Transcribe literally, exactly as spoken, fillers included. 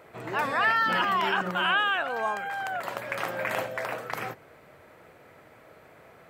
All right! I love it.